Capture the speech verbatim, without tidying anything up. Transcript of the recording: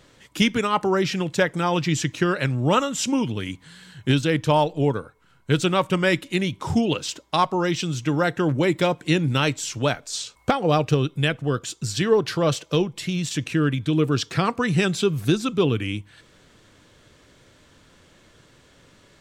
Keeping operational technology secure and running smoothly is a tall order. It's enough to make any coolest operations director wake up in night sweats. Palo Alto Networks Zero Trust O T Security delivers comprehensive visibility